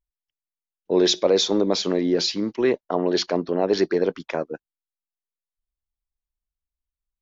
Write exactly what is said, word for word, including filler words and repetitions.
Les parets són de maçoneria simple amb les cantonades de pedra picada.